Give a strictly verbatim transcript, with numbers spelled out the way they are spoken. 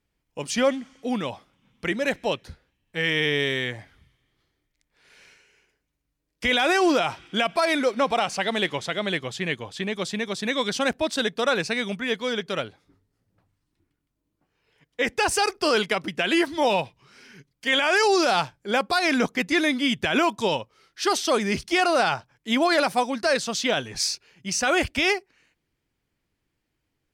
Opción uno. Primer spot. Eh... Que la deuda la paguen los... No, pará, sacame el eco, sacame el eco, sin eco, sin eco, sin eco, sin eco, que son spots electorales, hay que cumplir el código electoral. ¿Estás harto del capitalismo? Que la deuda la paguen los que tienen guita, loco. Yo soy de izquierda y voy a las facultades sociales. ¿Y sabés qué?